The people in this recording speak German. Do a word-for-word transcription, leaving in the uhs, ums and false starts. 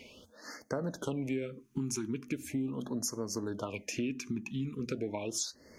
Damit können wir unser Mitgefühl und unsere Solidarität mit ihnen unter Beweis